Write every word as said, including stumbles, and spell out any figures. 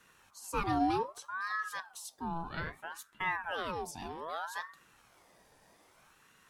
Settlement Music School offers programs in music,